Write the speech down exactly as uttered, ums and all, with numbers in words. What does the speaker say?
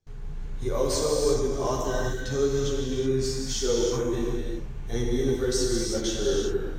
He also was an author, television news show pundit, and university lecturer.